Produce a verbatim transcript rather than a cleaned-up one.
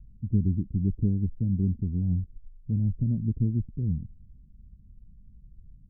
Good is it to recall the semblance of life when I cannot recall the spirit?